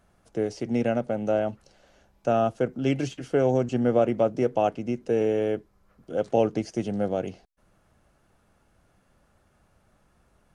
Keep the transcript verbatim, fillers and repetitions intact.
ਅਤੇ ਸਿਡਨੀ ਰਹਿਣਾ ਪੈਂਦਾ ਆ, ਤਾਂ ਫਿਰ ਲੀਡਰਸ਼ਿਪ ਫਿਰ ਉਹ ਜ਼ਿੰਮੇਵਾਰੀ ਵੱਧਦੀ ਹੈ ਪਾਰਟੀ ਦੀ ਅਤੇ ਪੋਲੀਟਿਕਸ ਦੀ ਜ਼ਿੰਮੇਵਾਰੀ।